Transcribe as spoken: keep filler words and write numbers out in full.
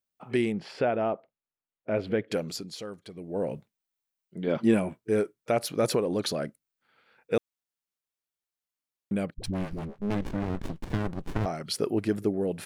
being set up as victims and served to the world. Yeah. You know, it, that's, that's what it looks like. It, up to tribes that will give the world